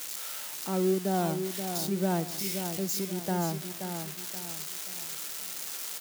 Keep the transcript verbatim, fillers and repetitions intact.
Aruna, Shiraj, and Sunita.